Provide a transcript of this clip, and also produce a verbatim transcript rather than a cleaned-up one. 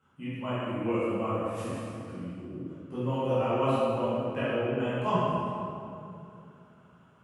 It might be worth another fifty people to know that I wasn't going to tell old man Compton.